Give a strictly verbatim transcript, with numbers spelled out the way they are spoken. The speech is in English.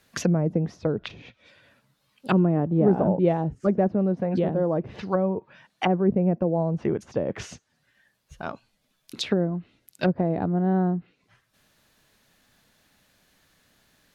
maximizing search. Oh my god, yeah. Results. Yes. Like that's one of those things yes. where they're like throw everything at the wall and see what sticks. So true. Okay, I'm gonna